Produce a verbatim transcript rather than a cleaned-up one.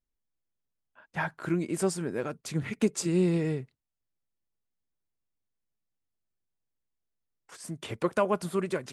야, 그런 게 있었으면 내가 지금 했겠지. 무슨 개벽다구 같은 소리지.